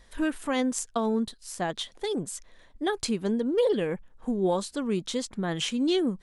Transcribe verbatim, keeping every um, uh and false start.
her friends owned such things, not even the miller, who was the richest man she knew,